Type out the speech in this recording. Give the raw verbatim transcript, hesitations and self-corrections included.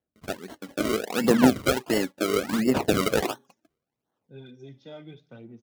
O da bu göstergesi. İyice sarılıyor. Zeka göstergesi.